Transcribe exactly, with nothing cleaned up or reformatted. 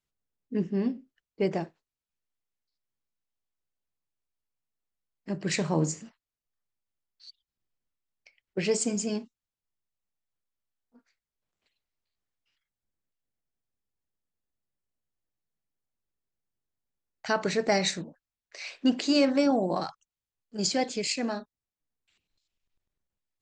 嗯哼，对的，那不是猴子，不是猩猩，它不是袋鼠。你可以问我，你需要提示吗？